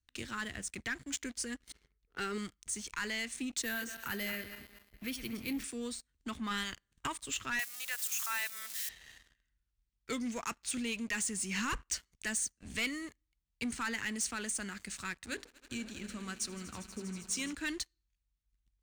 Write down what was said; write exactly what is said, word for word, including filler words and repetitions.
gerade als Gedankenstütze, ähm, sich alle Features, alle wichtigen Infos nochmal aufzuschreiben, niederzuschreiben, irgendwo abzulegen, dass ihr sie habt, dass wenn im Falle eines Falles danach gefragt wird, ihr die Informationen auch kommunizieren könnt.